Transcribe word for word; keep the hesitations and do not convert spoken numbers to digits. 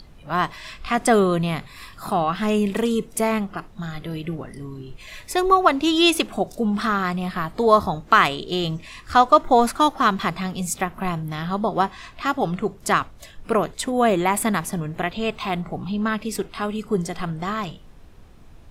ว่าถ้าเจอเนี่ยขอให้รีบแจ้งกลับมาโดยด่วนเลยซึ่งเมื่อวันที่ยี่สิบหกกุมภาเนี่ยค่ะตัวของป่ายเองเขาก็โพสต์ข้อความผ่านทาง Instagram นะเขาบอกว่าถ้าผมถูกจับโปรดช่วยและสนับสนุนประเทศแทนผมให้มากที่สุดเท่าที่คุณจะทำได้